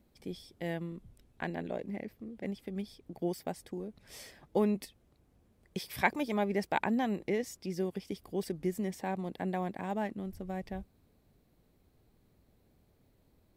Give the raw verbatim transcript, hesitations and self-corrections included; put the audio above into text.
Ich ähm, anderen Leuten helfen, wenn ich für mich groß was tue. Und ich frage mich immer, wie das bei anderen ist, die so richtig große Business haben und andauernd arbeiten und so weiter.